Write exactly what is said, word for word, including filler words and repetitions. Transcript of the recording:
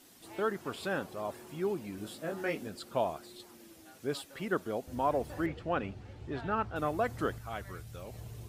thirty percent off fuel use and maintenance costs. This Peterbilt Model three twenty is not an electric hybrid, though.